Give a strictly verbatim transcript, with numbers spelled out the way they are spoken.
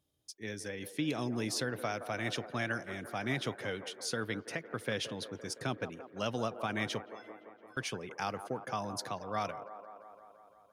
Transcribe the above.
is a fee-only certified financial planner and financial coach serving tech professionals with his company, Level Up Financial, virtually out of Fort Collins, Colorado.